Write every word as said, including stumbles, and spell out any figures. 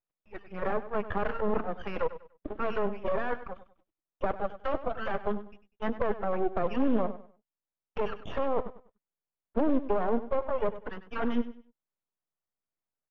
y el liderazgo de Carlos Rosero, uno de los liderazgos que apostó por la Constituyente del noventa y uno, que luchó junto a un poco de expresiones